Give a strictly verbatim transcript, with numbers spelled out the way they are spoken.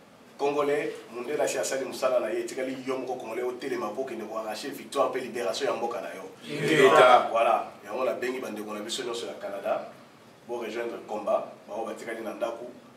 Congolais, monde la chasse de Moussala na ye, tikali yom ko Congolais au télé mapo qui ne voit arracher victoire et libération ya mboka na yo. Voilà, et on a bengi bande qu'on a mission sur le Canada pour rejoindre le combat, ba o batikali na ndaku